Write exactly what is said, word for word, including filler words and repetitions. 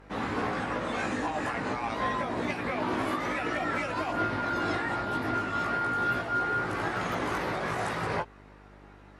Oh my God. We gotta go. We gotta go. We gotta go.